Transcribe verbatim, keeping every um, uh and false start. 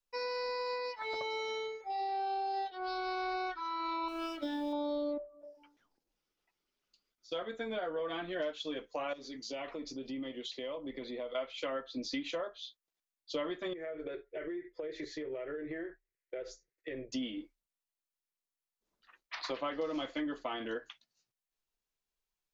So everything that I wrote on here actually applies exactly to the D major scale because you have F sharps and C sharps. So everything you have, that every place you see a letter in here, that's in D. So if I go to my finger finder